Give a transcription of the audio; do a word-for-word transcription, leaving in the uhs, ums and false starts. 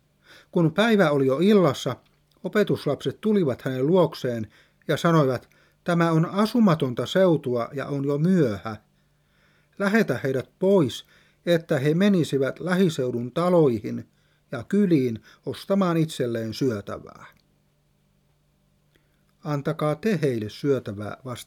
Kun päivä oli jo illassa, opetuslapset tulivat hänen luokseen ja sanoivat, tämä on asumatonta seutua ja on jo myöhä. Lähetä heidät pois, että he menisivät lähiseudun taloihin ja kyliin ostamaan itselleen syötävää. Antakaa te heille syötävää, vastasi